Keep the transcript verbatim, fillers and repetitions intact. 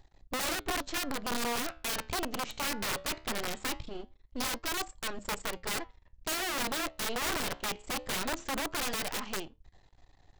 मणिपूरच्या भगिनींना आर्थिकदृष्ट्या बळकट करण्यासाठी लवकरच आमचे सरकार तीन नवीन आयलँड मार्केटचे काम सुरू करणार आहे.